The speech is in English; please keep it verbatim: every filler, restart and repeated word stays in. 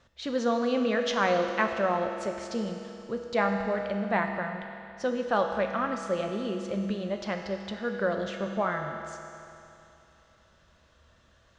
She was only a mere child, after all, at sixteen, with Downport in the background, so he felt quite honestly at ease in being attentive to her girlish requirements.